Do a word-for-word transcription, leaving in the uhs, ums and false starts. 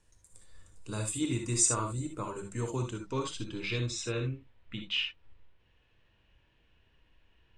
La ville est desservie par le bureau de poste de Jensen Beach.